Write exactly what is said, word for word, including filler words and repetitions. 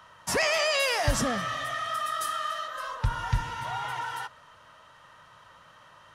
Cheers!